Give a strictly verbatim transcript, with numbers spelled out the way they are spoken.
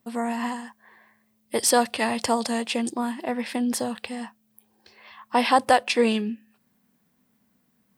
over her hair. "It's okay," I told her gently. "Everything's okay. I had that dream